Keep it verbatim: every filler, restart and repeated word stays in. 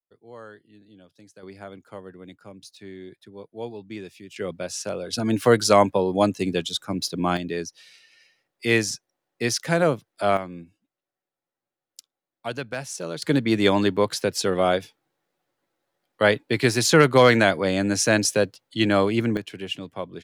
or you, you know things that we haven't covered when it comes to to what, what will be the future of bestsellers. I mean, for example, one thing that just comes to mind is is is kind of um, are the bestsellers going to be the only books that survive? Right, because it's sort of going that way in the sense that you know even with traditional publishing.